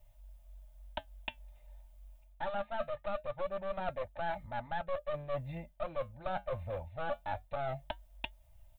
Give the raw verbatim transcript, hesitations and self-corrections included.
Alasa ɖeka teƒe ɖoɖo na ɖeka mama ɖe enedzi ele bla eve vɔ atɔ̃.